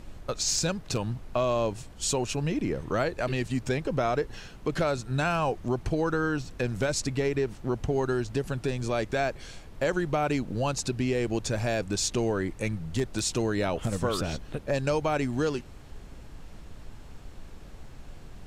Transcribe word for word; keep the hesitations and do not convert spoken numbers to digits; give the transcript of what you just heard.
a symptom of social media, right? I mean, if you think about it, because now reporters, investigative reporters, different things like that, everybody wants to be able to have the story and get the story out one hundred percent first. And nobody really